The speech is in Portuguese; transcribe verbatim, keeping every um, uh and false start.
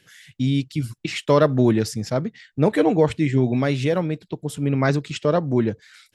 e que estoura bolha, assim, sabe? Não que eu não goste de jogo, mas geralmente eu tô consumindo mais o que estoura bolha.